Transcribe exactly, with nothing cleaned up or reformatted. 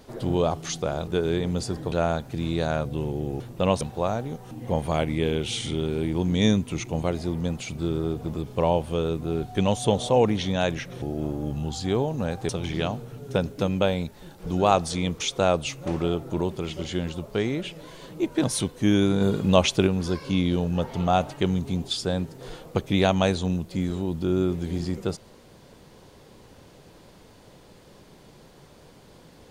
Estou a apostar em massa de coco já criado da nosso templário, com vários elementos, com vários elementos de, de, de prova de, que não são só originários do museu, não é? Dessa região, portanto também doados e emprestados por, por outras regiões do país. E penso que nós teremos aqui uma temática muito interessante para criar mais um motivo de, de visitação.